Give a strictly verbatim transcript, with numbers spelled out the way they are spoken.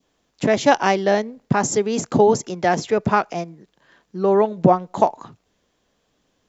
Treasure Island Pasir Ris Coast Industrial Park and Lorong Buangkok